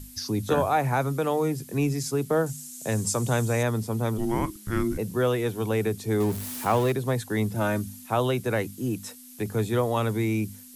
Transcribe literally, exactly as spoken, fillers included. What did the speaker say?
sleeper. So I haven't been always an easy sleeper, and sometimes I am, and sometimes and it really is related to how late is my screen time, how late did I eat, because you don't want to be